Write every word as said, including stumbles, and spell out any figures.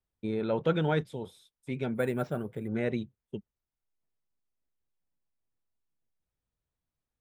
لو طاجن وايت صوص في جمبري مثلا وكاليماري.